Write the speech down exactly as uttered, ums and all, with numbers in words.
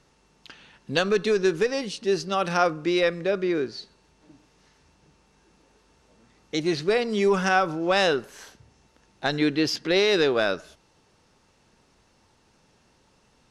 Number two, the village does not have B M Ws. It is when you have wealth and you display the wealth